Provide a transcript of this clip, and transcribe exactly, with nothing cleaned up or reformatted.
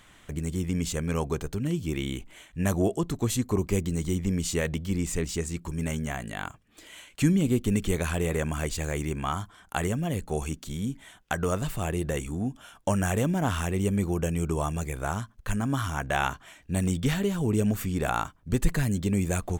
nginyagia ithimi cia mĩrongo ĩtatũ na igĩrĩ, naguo ũtukũ cikũrũke nginyagia ithimi cia digrii Celsius ikũmi na inyanya. Kiumia gĩkĩ nĩ kĩega harĩ arĩa mahaicaga irĩma, arĩa mareka ũhiki, andũ a thabarĩ ndaihu, ona arĩa maraharĩria mĩgũnda nĩ ũndũ wa magetha kana mahanda, na ningĩ harĩ ahũri a mũbira. Mbĩtĩka nyingĩ no ithakwo